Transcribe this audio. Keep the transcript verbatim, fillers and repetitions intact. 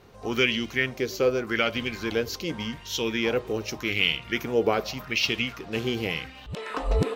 उधर यूक्रेन के सदर व्लादिमीर ज़ेलेंस्की भी सऊदी अरब पहुंच चुके हैं, लेकिन वो बातचीत में शरीक नहीं हैं।